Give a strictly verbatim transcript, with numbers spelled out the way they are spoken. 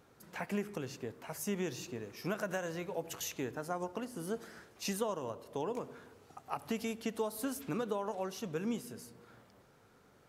taklif qilish kerak, tavsiya berish kerak. Shunaqa darajaga olib chiqish kerak. Tasavvur qiling, sizni chiz og'riyapti, to'g'rimi? Aptekaga ketyapsiz, nima dori olishni bilmaysiz.